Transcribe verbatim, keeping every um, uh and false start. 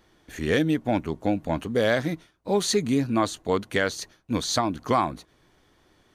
f m ponto com ponto b r ou seguir nosso podcast no SoundCloud.